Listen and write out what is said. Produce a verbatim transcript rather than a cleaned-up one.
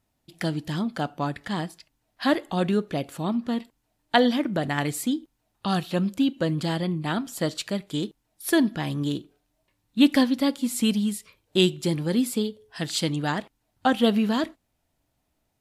कविताओं का पॉडकास्ट हर audio platform पर अल्हड़ बनारसी और रमती बंजारन नाम सर्च करके सुन पाएंगे। ये कविता की सीरीज एक जनवरी से हर शनिवार और रविवार